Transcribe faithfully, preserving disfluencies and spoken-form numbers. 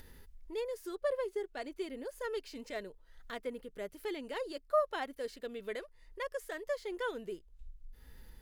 నేను సూపర్వైజర్ పనితీరును సమీక్షించాను, అతనికి ప్రతిఫలంగా ఎక్కువ పారితోషికం ఇవ్వడం నాకు సంతోషంగా ఉంది.